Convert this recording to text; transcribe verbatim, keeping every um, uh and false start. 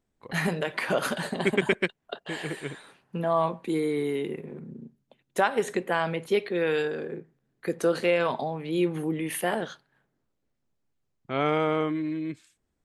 quoi. D'accord. Non, puis euh, toi, est-ce que tu as un métier que, que tu aurais envie ou voulu faire? Euh,